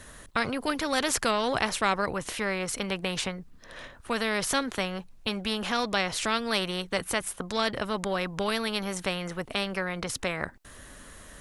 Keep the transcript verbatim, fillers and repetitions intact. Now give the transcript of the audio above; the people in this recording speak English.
"Aren't you going to let us go?" asked Robert with furious indignation. For there is something in being held by a strong lady that sets the blood of a boy boiling in his veins with anger and despair.